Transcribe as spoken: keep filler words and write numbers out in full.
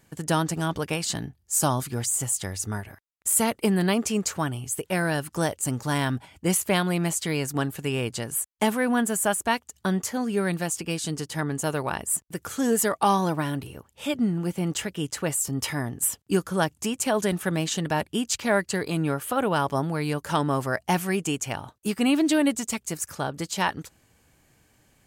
with the daunting obligation, solve your sister's murder. Set in the nineteen twenties, the era of glitz and glam, this family mystery is one for the ages. Everyone's a suspect until your investigation determines otherwise. The clues are all around you, hidden within tricky twists and turns. You'll collect detailed information about each character in your photo album where you'll comb over every detail. You can even join a detectives club to chat and